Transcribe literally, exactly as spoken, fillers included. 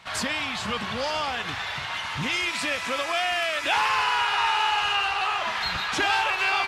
Tease with one. Heaves it for the win. Oh! Chattanooga!